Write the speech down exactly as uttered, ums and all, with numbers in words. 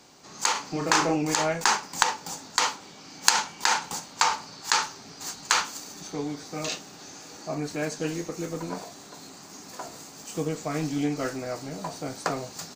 मोठा मोठा मूवमेंट है, इसको इसका आपने स्लाइस कर लिए पतले पतले, इसको फिर फाइन जूलियन काटना है आपने ऐसा ऐसा